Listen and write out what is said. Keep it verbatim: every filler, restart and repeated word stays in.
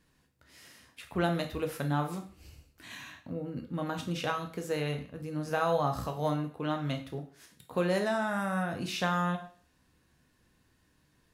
שכולם מתו לפניו. הוא ממש נשאר כזה הדינוזאור האחרון, כולם מתו. כולל האישה